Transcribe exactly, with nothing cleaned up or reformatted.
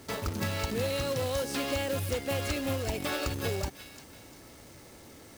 Eu hoje quero ser pé de moleque.